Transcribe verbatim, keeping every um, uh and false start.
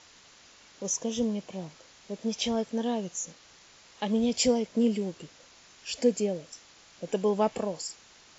Вот скажи мне правду. Вот мне человек нравится, а меня человек не любит. Что делать? Это был вопрос.